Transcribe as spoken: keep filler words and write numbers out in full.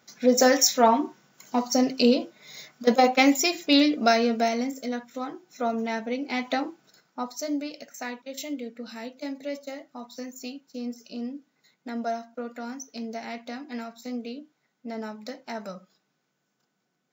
results from option A, the vacancy filled by a balanced electron from neighboring atom. Option B, excitation due to high temperature. Option C, change in number of protons in the atom. And option D, none of the above.